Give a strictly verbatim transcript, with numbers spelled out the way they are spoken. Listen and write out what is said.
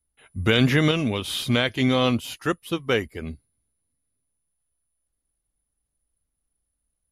Benjamin was snacking on strips of bacon.